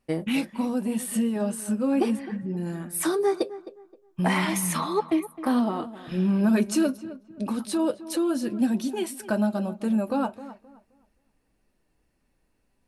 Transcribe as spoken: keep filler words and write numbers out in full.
結構ですよ。すごいですね。そんなに、うえーん。そうですか。うん、なんか一応、ご長、長寿、なんかギネスかなんか載ってるのが、